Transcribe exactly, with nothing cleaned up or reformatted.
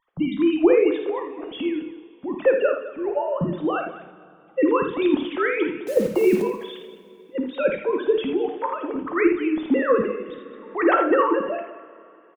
These neat ways Orphan's used were kept up through all his life. And what seems strange is that day books, and such books that you will find in great use nowadays, were not known at that